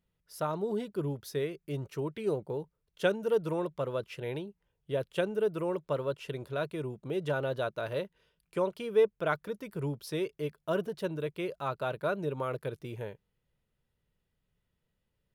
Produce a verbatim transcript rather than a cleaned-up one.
सामूहिक रूप से इन चोटियों को चंद्रद्रोण पर्वतश्रेणी या चंद्रद्रोण पर्वत श्रृंखला के रूप में जाना जाता है क्योंकि वे प्राकृतिक रूप से एक अर्धचंद्र के आकार का निर्माण करती हैं।